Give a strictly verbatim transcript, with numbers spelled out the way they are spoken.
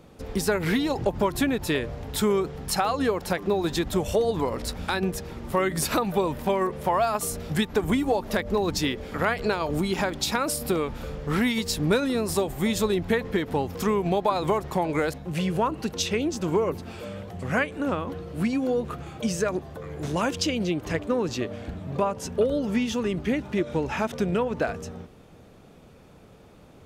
is a real opportunity to tell your technology to whole world. And for example, for, for us, with the ViVoc technology, right now we have chance to reach millions of visually impaired people through Mobile World Congress. We want to change the world. Right now, ViVoc is a life-changing technology, but all visually impaired people have to know that.